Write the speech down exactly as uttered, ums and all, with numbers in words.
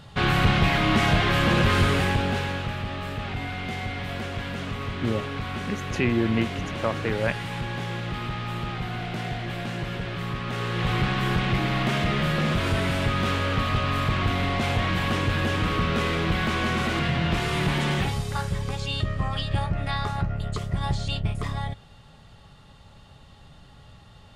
Yeah, it's too unique to copy, right?